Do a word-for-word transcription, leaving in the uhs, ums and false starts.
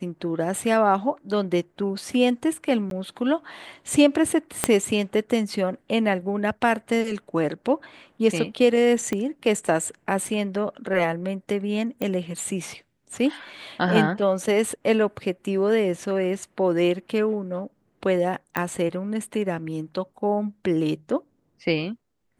cintura hacia abajo, donde tú sientes que el músculo siempre se, se siente tensión en alguna parte del cuerpo y eso Sí. quiere decir que estás haciendo realmente bien el ejercicio, ¿sí? Ajá. Entonces, el objetivo de eso es poder que uno pueda hacer un estiramiento completo Sí.